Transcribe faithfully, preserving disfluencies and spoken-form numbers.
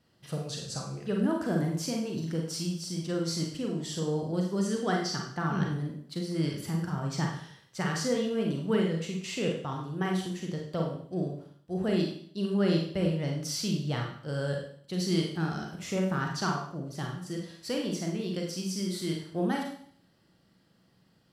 风险上面。有没有可能建立一个机制，就是譬如说我我只是忽然想到了、嗯、你们就是参考一下，假设因为你为了去确保你卖出去的动物不会因为被人弃养而就是呃缺乏照顾这样子，所以你成立一个机制，是我卖